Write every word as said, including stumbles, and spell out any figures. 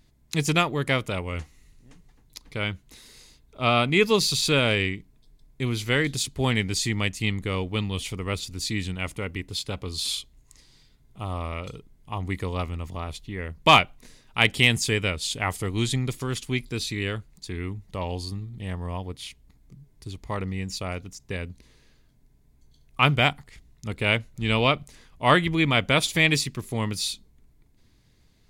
It did not work out that way. Okay. Uh, needless to say, it was very disappointing to see my team go winless for the rest of the season after I beat the Steppas uh, on week eleven of last year. But I can say this. After losing the first week this year to Dolls and Amaral, which there's a part of me inside that's dead, I'm back. Okay? You know what? Arguably my best fantasy performance